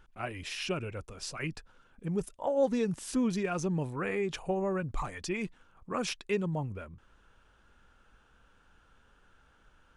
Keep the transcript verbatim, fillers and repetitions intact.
I shuddered at the sight, and with all the enthusiasm of rage, horror, and piety, rushed in among them.